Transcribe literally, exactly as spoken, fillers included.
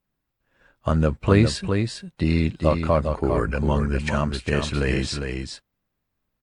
On the place de la Concorde, among the Champs-Élysées,